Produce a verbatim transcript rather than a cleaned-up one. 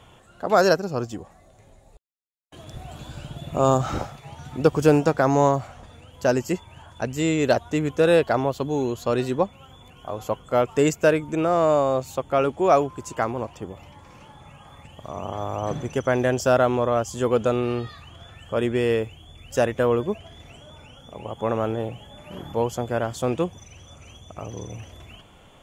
काम आज रात सरीज देखुं तो काम चली आज राति भितर काम सब सरीज आ सका तेईस तारीख दिन सका को आउ किसी काम नथिबो। बीके पांड्यान सार आमर आसी योगदान करेंगे चारिटा बेलू को आपण मैंने बहु संख्यार आसतु।